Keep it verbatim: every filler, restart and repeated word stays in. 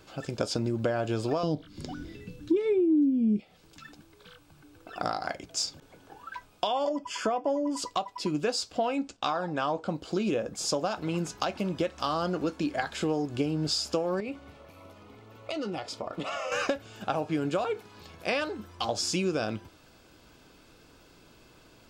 I think that's a new badge as well. Yay! Alright. All troubles up to this point are now completed, so that means I can get on with the actual game story in the next part. I hope you enjoyed, and I'll see you then.